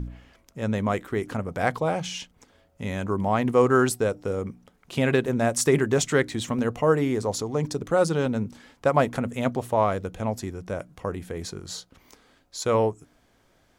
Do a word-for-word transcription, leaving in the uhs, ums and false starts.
and they might create kind of a backlash and remind voters that the candidate in that state or district who's from their party is also linked to the president, and that might kind of amplify the penalty that that party faces. So